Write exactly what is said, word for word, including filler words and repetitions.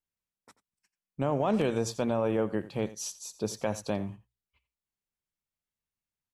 No wonder this vanilla yogurt tastes disgusting.